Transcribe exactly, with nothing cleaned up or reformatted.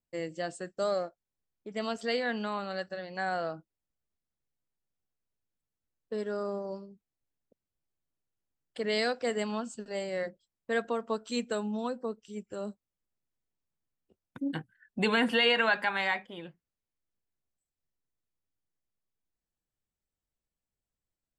eh, ya sé todo. Y Demon Slayer no, no lo he terminado. Pero creo que Demon Slayer, pero por poquito, muy poquito. Demon Slayer o Akame ga Kill.